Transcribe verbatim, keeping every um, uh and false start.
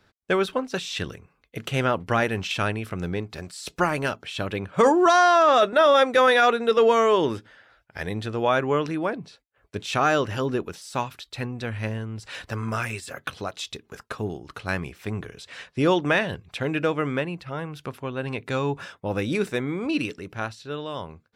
There was once a shilling. It came out bright and shiny from the mint and sprang up, shouting, "Hurrah! Now I'm going out into the world!" And into the wide world he went. The child held it with soft, tender hands. The miser clutched it with cold, clammy fingers. The old man turned it over many times before letting it go, while the youth immediately passed it along.